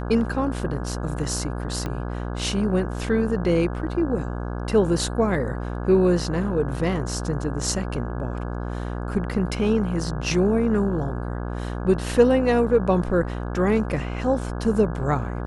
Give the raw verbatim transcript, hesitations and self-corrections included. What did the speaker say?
In confidence of this secrecy, she went through the day pretty well, till the squire, who was now advanced into the second bottle, could contain his joy no longer, but filling out a bumper, drank a health to the bride,